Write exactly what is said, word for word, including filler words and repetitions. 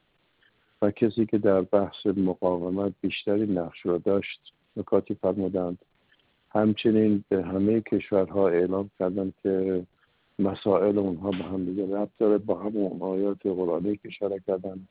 و کسی که در بحث مقاومت بیشتری نقش را داشت نکاتی فرمودند. همچنین به همه کشورها اعلام کردند که مسائل اونها به هم دیگه ربط داره، با همون آیات قرآنی که اشاره کردند